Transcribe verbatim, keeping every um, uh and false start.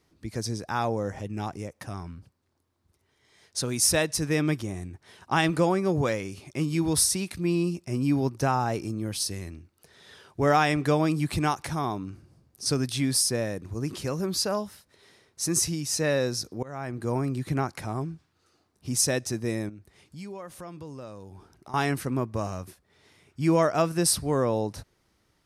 because his hour had not yet come. So he said to them again, I am going away, and you will seek me, and you will die in your sin. Where I am going, you cannot come. So the Jews said, will he kill himself? Since he says, where I am going, you cannot come? He said to them, you are from below, I am from above. You are of this world,